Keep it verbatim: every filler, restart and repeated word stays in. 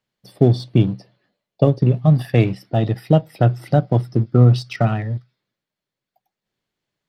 At full speed, totally unfazed by the flap flap flap of the burst dryer.